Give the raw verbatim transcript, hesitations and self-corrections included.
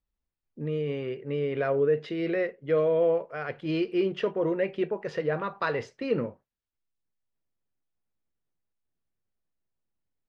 ni, ni la U de Chile. Yo aquí hincho por un equipo que se llama Palestino.